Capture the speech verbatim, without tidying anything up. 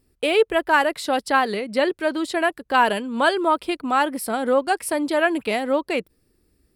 एहि प्रकारक शौचालय जल प्रदूषणक कारण मल मौखिक मार्गसँ रोगक सञ्चरणकेँ रोकैत।